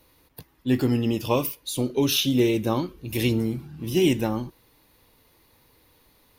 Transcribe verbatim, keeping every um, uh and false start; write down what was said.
Les communes limitrophes sont Auchy-lès-Hesdin, Grigny, Vieil-Hesdin.